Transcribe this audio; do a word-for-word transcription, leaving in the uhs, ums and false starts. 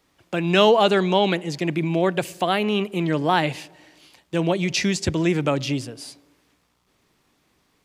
But no other moment is going to be more defining in your life than what you choose to believe about Jesus.